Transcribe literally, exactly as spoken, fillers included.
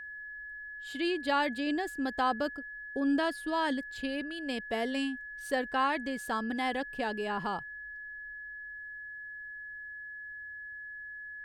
श्री जार्जेनस मताबक, उं'दा सुआल छे म्हीने पैह्‌लें सरकार दे सामनै रक्खेआ गेआ हा।